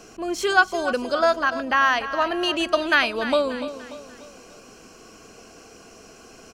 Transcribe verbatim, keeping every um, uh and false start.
มึงเชื่อกูเดี๋ยวมึงก็เลิกรักมันได้แต่ว่ามันมีดีตรงไหนวะมึง